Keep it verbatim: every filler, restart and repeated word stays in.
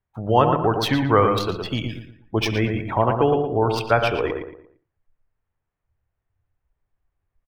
one or two rows of teeth, which may be conical or spatulate.